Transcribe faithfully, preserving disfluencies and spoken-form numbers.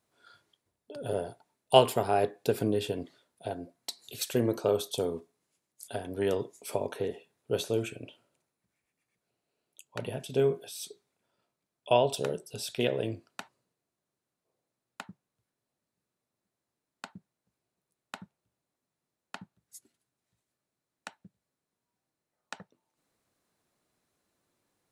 uh, ultra high definition and extremely close to uh, real four K resolution. What you have to do is alter the scaling